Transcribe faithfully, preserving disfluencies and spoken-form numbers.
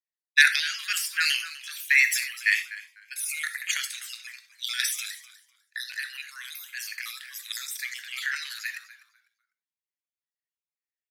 And all of us know that fades away. But Thor can trust in something lasting. And every growth as a god is lasting and eternal.